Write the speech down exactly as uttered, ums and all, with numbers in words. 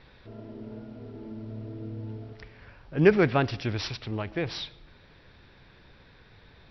Another advantage of a system like this